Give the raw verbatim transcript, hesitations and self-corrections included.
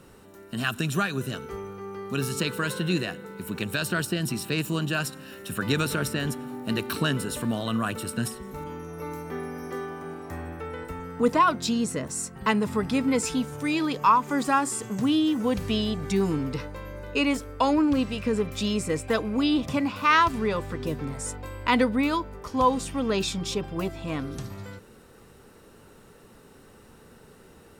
and have things right with him. What does it take for us to do that? If we confess our sins, he's faithful and just to forgive us our sins and to cleanse us from all unrighteousness. Without Jesus and the forgiveness he freely offers us, we would be doomed. It is only because of Jesus that we can have real forgiveness and a real close relationship with him.